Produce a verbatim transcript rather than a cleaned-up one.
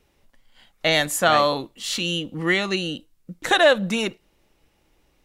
And so right. she really could have did